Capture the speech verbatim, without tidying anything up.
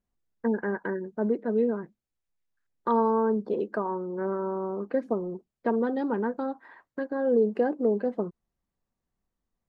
À, à, à, tao biết, tao biết rồi. Ờ, chị còn ờ, cái phần trong đó nếu mà nó có nó có liên kết luôn cái phần